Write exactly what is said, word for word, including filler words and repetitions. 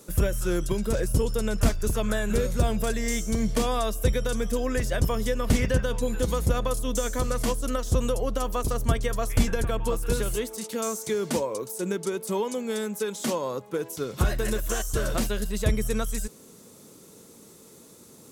Fresse, Bunker ist tot und ein Takt ist am Ende. Mit langweiligen Bars, Digga, damit hol ich einfach hier noch jeder der Punkte. Was laberst du, da kam das raus in einer Stunde oder was, das Mike ja was wieder kaputt ist. Ich hab richtig krass geboxt, deine Betonungen sind Schrott, bitte halt deine Fresse. Hast du richtig angesehen, dass ich